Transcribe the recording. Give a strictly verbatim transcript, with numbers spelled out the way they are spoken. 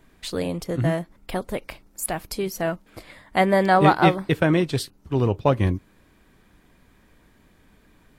actually into mm-hmm. the Celtic stuff too. So, and then a lot. If, if I may just put a little plug in.